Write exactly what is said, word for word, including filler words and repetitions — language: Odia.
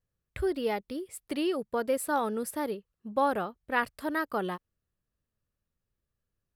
ଠୁରିଆଟି ସ୍ତ୍ରୀ ଉପଦେଶ ଅନୁସାରେ ବର ପ୍ରାର୍ଥନା କଲା ।